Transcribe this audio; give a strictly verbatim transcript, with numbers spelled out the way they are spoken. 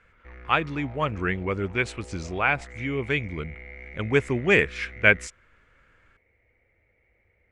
idly wondering whether this was his last view of England, and with a wish that